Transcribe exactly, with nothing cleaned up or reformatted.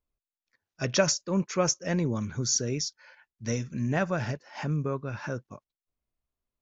I just don't trust anyone who says they've never had hamburger helper.